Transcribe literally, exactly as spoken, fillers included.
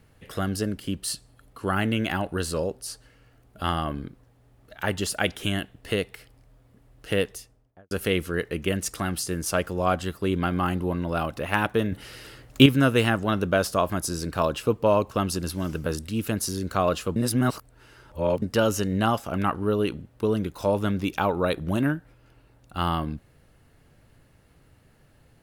Clemson keeps grinding out results. Um, I just I can't pick Pitt as a favorite against Clemson. Psychologically, my mind won't allow it to happen. Even though they have one of the best offenses in college football, Clemson is one of the best defenses in college football. This does enough. I'm not really willing to call them the outright winner. Um,